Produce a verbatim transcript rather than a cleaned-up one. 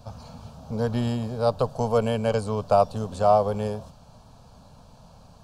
нали, атакуване на резултати, обжалване.